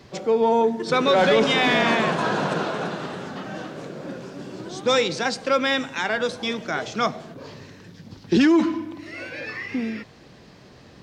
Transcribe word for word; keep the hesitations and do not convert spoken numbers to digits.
Samozřejmě. Stoj za stromem a radostně ukáž. No. Juk.